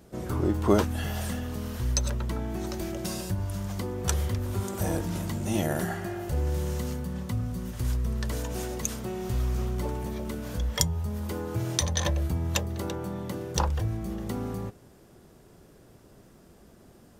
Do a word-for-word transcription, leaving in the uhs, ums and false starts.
We put that in there.